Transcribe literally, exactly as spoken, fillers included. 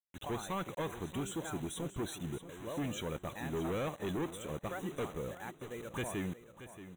cinq offre deux sources de son possibles, une sur la partie lower et l'autre sur la partie upper. Pressez une.